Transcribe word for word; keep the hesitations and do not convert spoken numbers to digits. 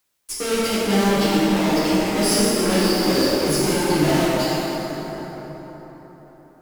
technology called concursive growth is being developed.